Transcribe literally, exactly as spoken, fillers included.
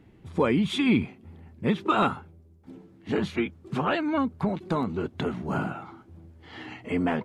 fois ici, n'est-ce pas? Je suis vraiment content de te voir. Et maintenant...